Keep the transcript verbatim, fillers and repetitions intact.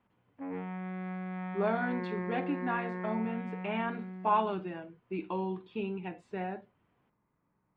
Learn to recognize omens and follow them, the old king had said.